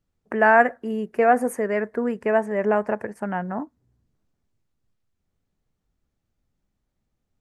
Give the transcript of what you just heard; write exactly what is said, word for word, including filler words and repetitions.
hablar y qué vas a ceder tú y qué va a ceder la otra persona, ¿no?